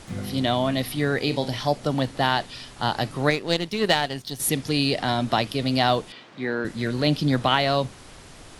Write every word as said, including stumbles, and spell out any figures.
you know, and if you're able to help them with that, uh, a great way to do that is just simply um, by giving out your, your link in your bio.